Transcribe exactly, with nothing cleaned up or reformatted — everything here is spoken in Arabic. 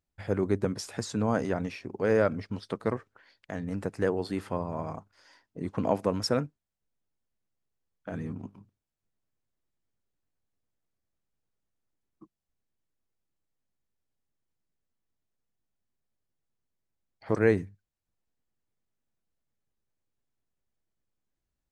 حلو جدا، بس تحس ان هو يعني شوية مش مستقر، يعني ان انت تلاقي وظيفة يكون افضل مثلا يعني. حرية.